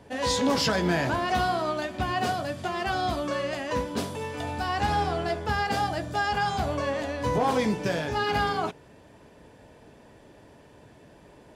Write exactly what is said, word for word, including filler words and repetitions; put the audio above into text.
Slušaj me. Parole, parole, parole. Parole, parole, parole. Volim te.